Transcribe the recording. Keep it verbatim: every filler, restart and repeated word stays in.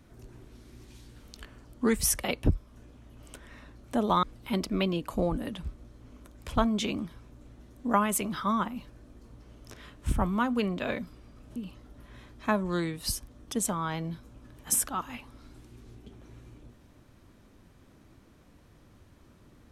Roofscape. The line and many-cornered, plunging, rising high. From my window, how roofs design a sky.